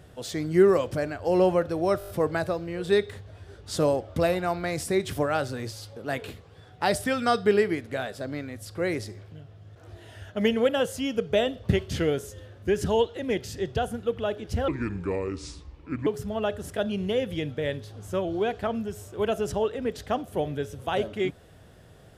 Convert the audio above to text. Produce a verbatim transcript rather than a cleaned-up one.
in Europe and all over the world for metal music. So playing on main stage for us is like, I still not believe it, guys. I mean, it's crazy. Yeah. I mean, when I see the band pictures, this whole image, it doesn't look like Italian guys. It looks more like a Scandinavian band. So where come this? Where does this whole image come from? This Viking.